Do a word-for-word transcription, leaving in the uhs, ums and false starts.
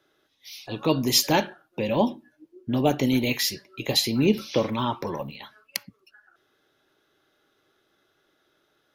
El cop d'estat, però, no va tenir èxit i Casimir tornà a Polònia.